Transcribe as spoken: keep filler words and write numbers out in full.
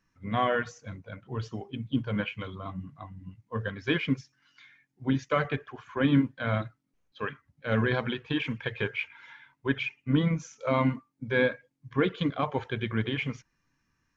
N A R S and, and also in international um, um, organizations, we started to frame, uh, sorry, a rehabilitation package, which means um, the breaking up of the degradation